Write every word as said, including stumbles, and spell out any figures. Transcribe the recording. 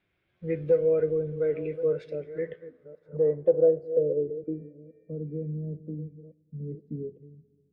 With the war going badly for Starfleet, the Enterprise travels to Pergamia to investigate.